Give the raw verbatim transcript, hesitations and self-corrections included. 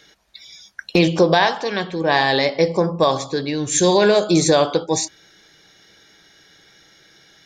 Il cobalto naturale è composto di un solo isotopo stabile.